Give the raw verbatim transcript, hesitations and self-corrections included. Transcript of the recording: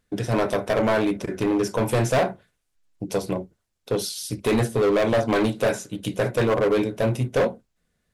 empiezan a tratar mal y te tienen desconfianza, entonces no. Entonces, si tienes que doblar las manitas y quitarte lo rebelde tantito,